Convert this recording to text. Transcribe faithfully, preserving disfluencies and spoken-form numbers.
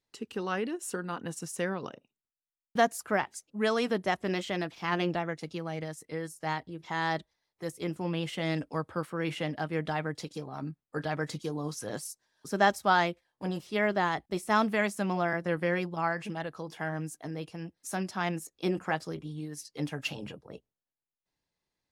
diverticulitis or not necessarily? That's correct. Really, the definition of having diverticulitis is that you've had this inflammation or perforation of your diverticulum or diverticulosis. So that's why when you hear that, they sound very similar. They're very large medical terms, and they can sometimes incorrectly be used interchangeably.